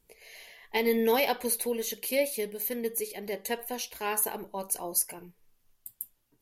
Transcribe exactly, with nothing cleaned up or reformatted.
Eine neuapostolische Kirche befindet sich an der Töpferstraße am Ortsausgang.